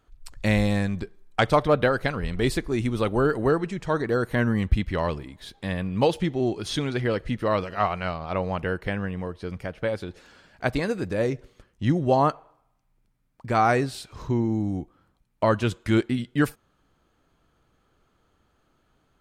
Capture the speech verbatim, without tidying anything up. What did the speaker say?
And I talked about Derrick Henry, and basically he was like, where where would you target Derrick Henry in P P R leagues? And most people, as soon as they hear like P P R, they're like, oh, no, I don't want Derrick Henry anymore because he doesn't catch passes. At the end of the day, you want guys who are just good. You're